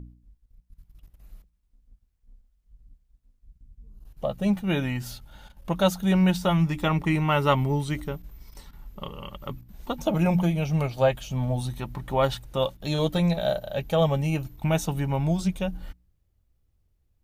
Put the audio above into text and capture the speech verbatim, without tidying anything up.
Pá, tenho que ver isso. Por acaso queria-me este ano dedicar um bocadinho mais à música. Uh, Pode abrir um bocadinho os meus leques de música, porque eu acho que tô, eu tenho aquela mania de que começo a ouvir uma música